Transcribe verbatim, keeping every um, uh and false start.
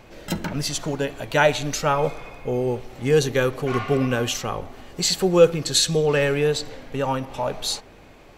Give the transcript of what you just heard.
And this is called a, a gauging trowel, or years ago called a bull nose trowel. This is for working into small areas behind pipes.